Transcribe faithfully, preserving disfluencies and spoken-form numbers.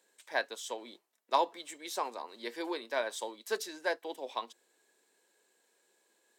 Pad 的收益，然后 B G B 上涨呢，也可以为你带来收益。这其实在多头行情